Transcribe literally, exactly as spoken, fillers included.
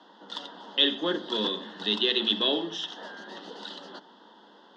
El cuerpo de Jeremy Bowles